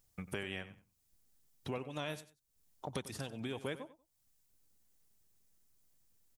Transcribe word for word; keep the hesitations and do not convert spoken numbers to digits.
Bastante bien. ¿Tú alguna vez competiste en algún videojuego?